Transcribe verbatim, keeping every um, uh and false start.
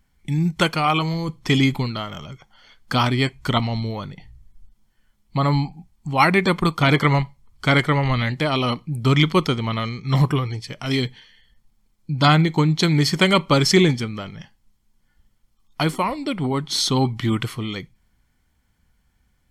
ఇంతకాలము తెలియకుండా అని అలాగా కార్యక్రమము అని మనం వాడేటప్పుడు కార్యక్రమం కార్యక్రమం అని అంటే అలా దొర్లిపోతుంది మన నోట్లో నుంచి. అది దాన్ని కొంచెం నిశ్చితంగా పరిశీలించాం దాన్ని. I found that word so beautiful. Like